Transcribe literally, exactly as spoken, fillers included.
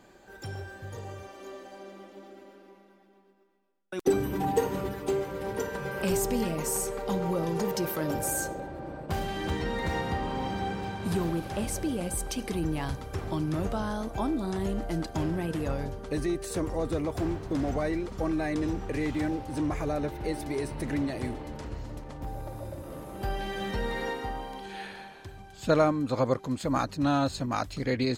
S B S, a world of difference. You're with S B S Tigrinya on mobile, online and on radio. إذا تسمعوا ذلكم بموبايل، أونلاين، راديو زم حلالف إس بي إس تقرينيا إيو. سلام زغبركم سمعتنا سمعتي راديو